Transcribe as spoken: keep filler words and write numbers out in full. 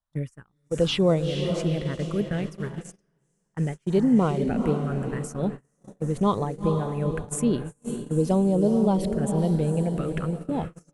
herself with assuring him that she had had a good night's rest, and that she didn't mind about being on the vessel. It was not like being on the open sea. It was only a little less pleasant than being in a boat on the flats.